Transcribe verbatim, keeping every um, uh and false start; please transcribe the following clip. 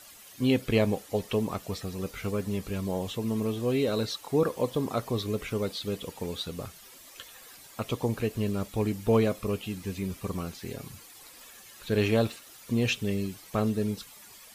nie priamo o tom, ako sa zlepšovať, nie priamo o osobnom rozvoji, ale skôr o tom, ako zlepšovať svet okolo seba. A to konkrétne na poli boja proti dezinformáciám, ktoré žiaľ v dnešnej pandemickej